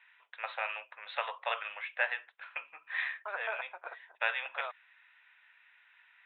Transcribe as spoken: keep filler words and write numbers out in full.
مثلا ممكن مثال الطالب المجتهد فاهمني؟ فدي ممكن